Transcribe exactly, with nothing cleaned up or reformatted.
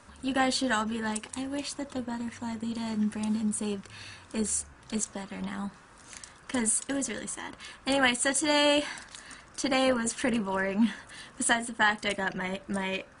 You guys should all be like, I wish that the butterfly Lita and Brandon saved is is better now, because it was really sad. Anyway, so today today was pretty boring, besides the fact I got my my